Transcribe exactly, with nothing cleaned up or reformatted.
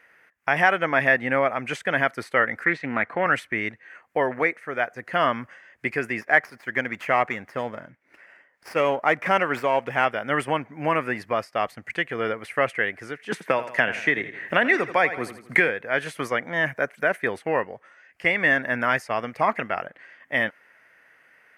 I had it in my head, you know what, I'm just going to have to start increasing my corner speed or wait for that to come because these exits are going to be choppy until then. So I'd kind of resolved to have that. And there was one one of these bus stops in particular that was frustrating because it just felt kind of shitty. And I knew the bike was good. I just was like, nah, that, that feels horrible. Came in and I saw them talking about it. And